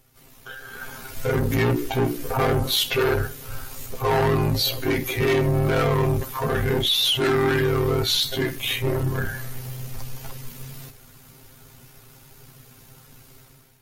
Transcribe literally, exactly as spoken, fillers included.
A gifted punster, Owens became known for his surrealistic humor.